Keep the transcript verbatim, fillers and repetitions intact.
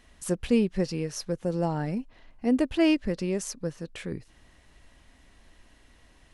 The plea piteous with a lie, and the plea piteous with the truth.